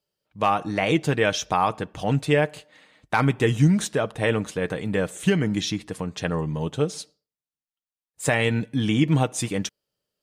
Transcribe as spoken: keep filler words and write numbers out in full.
war Leiter der Sparte Pontiac, damit der jüngste Abteilungsleiter in der Firmengeschichte von General Motors. Sein Leben hat sich entsprechend